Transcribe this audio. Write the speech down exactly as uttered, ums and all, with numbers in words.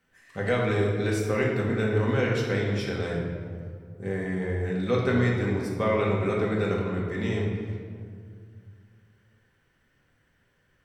אגב, לספרים תמיד אני אומר, יש חיים משלהם. לא תמיד זה מוסבר לנו ולא תמיד אנחנו מבינים